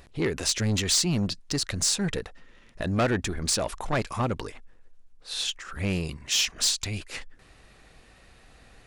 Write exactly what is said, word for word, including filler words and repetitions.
Here the stranger seemed disconcerted, and muttered to himself quite audibly, "Strange mistake."